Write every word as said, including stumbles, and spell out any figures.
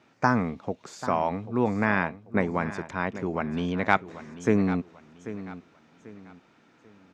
ตั้งหกสิบสองล่วงหน้าในวันสุดท้ายคือวันนี้นะครับซึ่ง